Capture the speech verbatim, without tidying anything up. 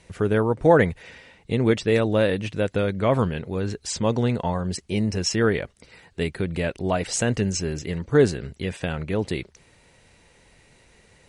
for their reporting, in which they alleged that the government was smuggling arms into Syria. They could get life sentences in prison if found guilty.